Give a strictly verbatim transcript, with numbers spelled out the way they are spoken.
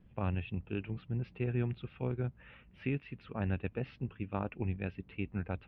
spanischen Bildungsministerium zufolge zählt sie zu einer der besten Privatuniversitäten Lateinamerikas.